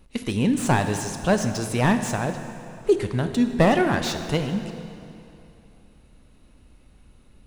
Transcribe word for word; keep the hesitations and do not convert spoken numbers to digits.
If the inside is as pleasant as the outside, we could not do better, I should think.